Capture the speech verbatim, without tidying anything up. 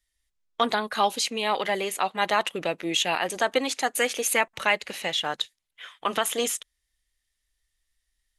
Und dann kaufe ich mir oder lese auch mal darüber Bücher. Also da bin ich tatsächlich sehr breit gefächert. Und was liest